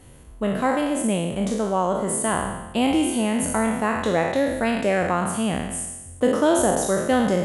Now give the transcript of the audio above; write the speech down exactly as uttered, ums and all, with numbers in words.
When carving his name into the wall of his cell, Andy's hands are in fact director Frank Darabont's hands. The close-ups were filmed in